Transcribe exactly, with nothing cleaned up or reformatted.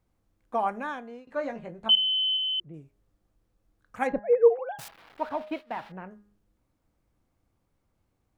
ก่อนหน้านี้ก็ยังเห็นทำดีใครจะไปรู้ว่าเขาคิดแบบนั้น